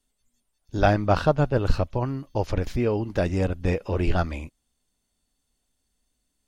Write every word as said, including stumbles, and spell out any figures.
La embajada del Japón ofreció un taller de origami.